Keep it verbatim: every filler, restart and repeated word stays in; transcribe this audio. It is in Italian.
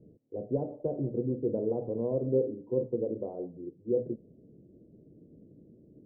La piazza introduce dal lato nord il corso Garibaldi, via